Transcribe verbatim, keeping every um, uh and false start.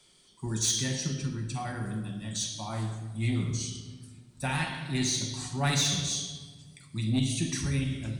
who are scheduled to retire in the next five years. That is a crisis. We need to train